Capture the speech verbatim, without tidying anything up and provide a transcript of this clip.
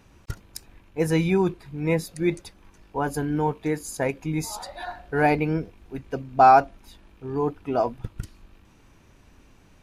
As a youth, Nesbitt was a noted cyclist, riding with the Bath Road Club.